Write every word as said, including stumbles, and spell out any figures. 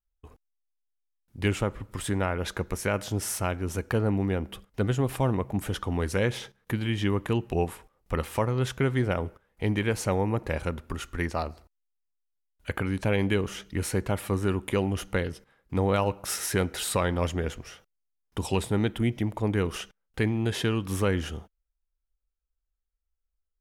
Deus vai proporcionar as capacidades necessárias a cada momento, da mesma forma como fez com Moisés, que dirigiu aquele povo para fora da escravidão em direção a uma terra de prosperidade. Acreditar em Deus e aceitar fazer o que Ele nos pede não é algo que se centre só em nós mesmos. Do relacionamento íntimo com Deus tem de nascer o desejo